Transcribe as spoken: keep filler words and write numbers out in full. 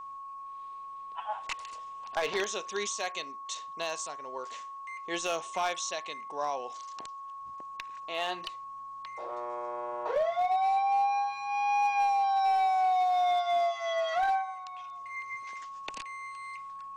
Alright, here's a three second... Nah, that's not gonna work. Here's a five second growl. And...